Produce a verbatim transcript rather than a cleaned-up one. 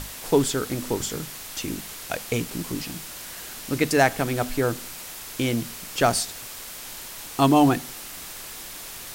closer and closer to a, a conclusion. We'll get to that coming up here in just a moment.